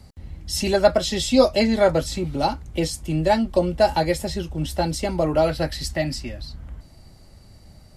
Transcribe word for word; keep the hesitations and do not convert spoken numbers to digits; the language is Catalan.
Si la depreciació és irreversible, es tindrà en compte aquesta circumstància en valorar les existències.